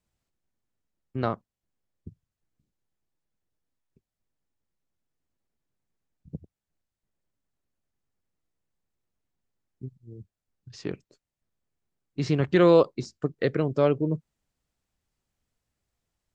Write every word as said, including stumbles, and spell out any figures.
No, ujú, es cierto. Y si no quiero, y s- porque he preguntado a algunos,